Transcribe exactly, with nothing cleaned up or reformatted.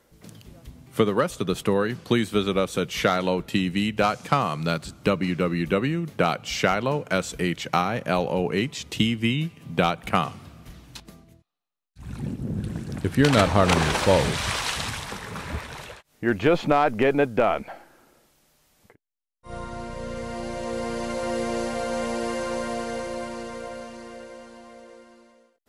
For the rest of the story, please visit us at shiloh t v dot com. That's w w w dot shiloh, S H I L O H, T V dot com. If you're not hard on your foe, you're just not getting it done.